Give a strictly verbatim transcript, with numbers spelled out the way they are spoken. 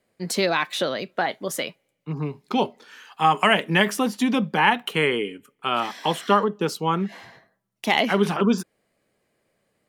too, actually, but we'll see. Mm-hmm. Cool. Um, all right, next let's do the Bat Cave. Uh, I'll start with this one. Okay. I was I was